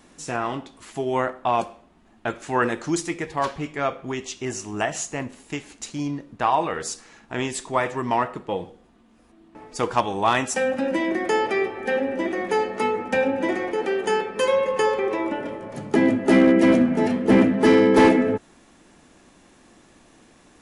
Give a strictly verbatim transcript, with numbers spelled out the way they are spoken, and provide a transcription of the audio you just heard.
sound for a, a for an acoustic guitar pickup which is less than fifteen dollars. I mean, it's quite remarkable. So a couple of lines.